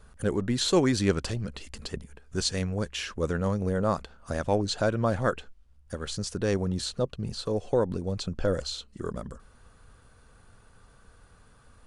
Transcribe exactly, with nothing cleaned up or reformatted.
And it would be so easy of attainment, he continued, this aim which, whether knowingly or not, I have always had in my heart, ever since the day when you snubbed me so horribly once in Paris, you remember.